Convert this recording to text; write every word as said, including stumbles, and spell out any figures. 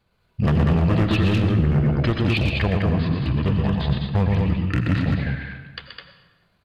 La manœuvre rédactionnelle numéro quatre cent quarante et un de Madame Max, invité et défendu.